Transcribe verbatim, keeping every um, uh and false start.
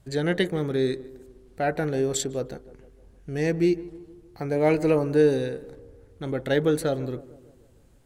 Genetic memory பேட்டர்னில் யோசித்து பார்த்தேன். மேபி அந்த காலத்தில் வந்து நம்ம ட்ரைபல்ஸாக இருந்திருக்கோம்.